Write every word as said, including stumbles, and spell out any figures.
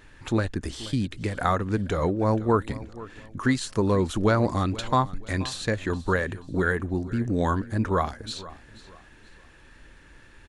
Let the heat get out of the dough while working. Grease the loaves well on top and set your bread where it will be warm and rise.